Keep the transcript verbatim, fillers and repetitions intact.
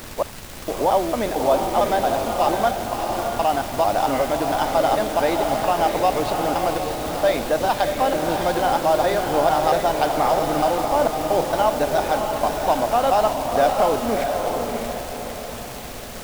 ومن أول من من قرن قال محمد بن أحد بيد قرن أخبار وشيخ محمد بن طيب دفع حد قال محمد بن أحد هي وهذا دفع حد معروف بن معروف قال هو أنا دفع حد طمر قال قال دفع